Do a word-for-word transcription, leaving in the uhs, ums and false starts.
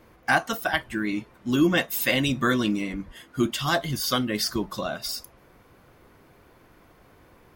At the factory, Lou met Fanny Burlingame, who taught his Sunday school class.